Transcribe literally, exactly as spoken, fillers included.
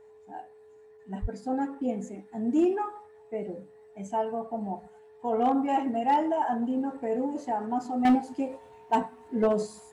O sea, las personas piensen andino, Perú. Es algo como Colombia, Esmeralda, andino, Perú, o sea, más o menos que la, los